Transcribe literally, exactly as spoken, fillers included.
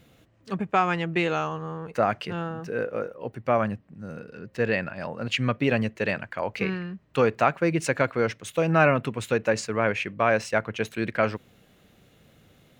Opipavanje bila, ono... Tak je, t- opipavanje terena, jel? Znači mapiranje terena, kao ok, mm. to je takva igica kakva još postoji. Naravno, tu postoji taj survivorship bias, jako često ljudi kažu